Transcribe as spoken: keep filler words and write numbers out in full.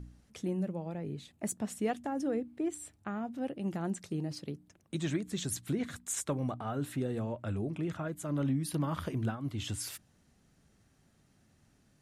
kleiner geworden ist. Es passiert also etwas, aber in ganz kleinen Schritten. In der Schweiz ist es Pflicht, da muss man alle vier Jahre eine Lohngleichheitsanalyse machen. Im Land ist es